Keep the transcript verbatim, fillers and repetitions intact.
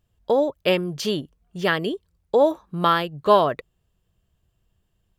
O M G यानी ओह माई God!